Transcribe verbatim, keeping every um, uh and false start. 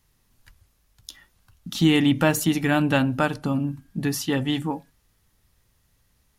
Kie li pasis grandan parton de sia vivo.